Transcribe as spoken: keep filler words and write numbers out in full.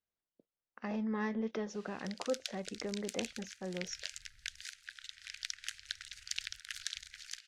Einmal litt er sogar an kurzzeitigem Gedächtnisverlust.